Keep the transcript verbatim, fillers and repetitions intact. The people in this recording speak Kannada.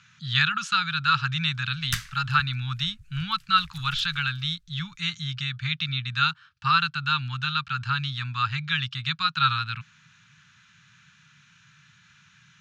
ಎರಡು ಸಾವಿರದ ಹದಿನೈದರಲ್ಲಿ ಪ್ರಧಾನಿ ಮೋದಿ ಮೂವತ್ನಾಲ್ಕು ವರ್ಷಗಳಲ್ಲಿ ಯುಎಇಗೆ ಭೇಟಿ ನೀಡಿದ ಭಾರತದ ಮೊದಲ ಪ್ರಧಾನಿ ಎಂಬ ಹೆಗ್ಗಳಿಕೆಗೆ ಪಾತ್ರರಾದರು.